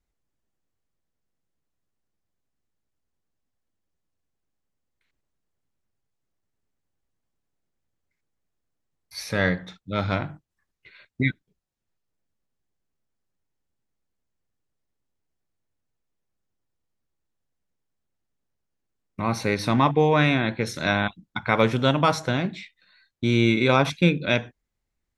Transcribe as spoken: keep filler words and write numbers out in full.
Certo. Aham. Nossa, isso é uma boa, hein? É que, é, acaba ajudando bastante. E eu acho que é,